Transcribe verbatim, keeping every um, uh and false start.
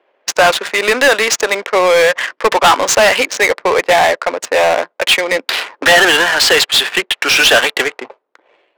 der er Sofie Linde og ligestilling på, øh, på programmet, så er jeg helt sikker på, at jeg kommer til at, at tune ind. Hvad er det ved den her sag specifikt, du synes er rigtig vigtigt?